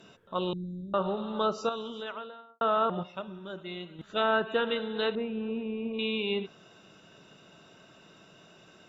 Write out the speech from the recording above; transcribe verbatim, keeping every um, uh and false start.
اللهم صل على محمد خاتم النبيين